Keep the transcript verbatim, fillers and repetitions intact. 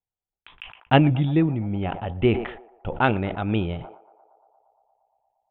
An gi lewni mia adek to ang' ne amiye.